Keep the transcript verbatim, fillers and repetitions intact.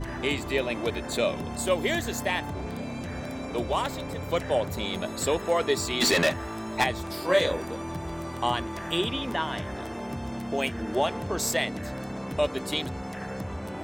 He's dealing with a toe. So here's a stat for you. The Washington football team so far this season has trailed on eighty-nine point one percent of the team's